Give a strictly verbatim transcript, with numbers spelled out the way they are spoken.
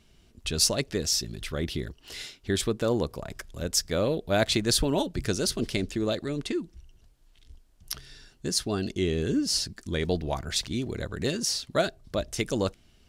just like this image right here. Here's what they'll look like. Let's go. Well, actually, this one won't, because this one came through Lightroom too. This one is labeled water ski, whatever it is, right? But take a look.